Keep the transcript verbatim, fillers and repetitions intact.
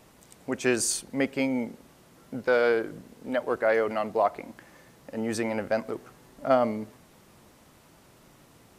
which is making the network I O non-blocking and using an event loop. Um,